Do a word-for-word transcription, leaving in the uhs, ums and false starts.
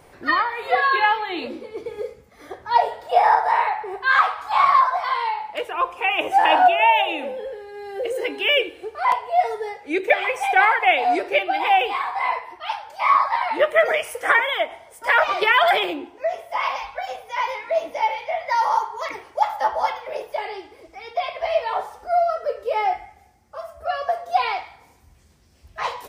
Why are you yelling? I killed her! I killed her! It's okay. It's a game. It's a game. I killed her. You can restart it. You can. Hey. I killed her. I killed her. You can restart it. Stop yelling. Reset it. Reset it. Reset it. There's no what? What's the point in resetting? And then maybe I'll screw up again. I'll screw up again. I